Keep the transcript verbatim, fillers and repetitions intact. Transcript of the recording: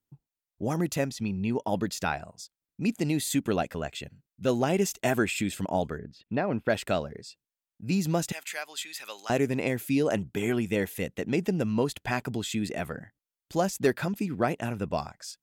Warmer temps mean new Allbirds styles. Meet the new Superlight collection, the lightest ever shoes from Allbirds, now in fresh colors. These must-have travel shoes have a lighter-than-air feel and barely-there fit that made them the most packable shoes ever. Plus, they're comfy right out of the box.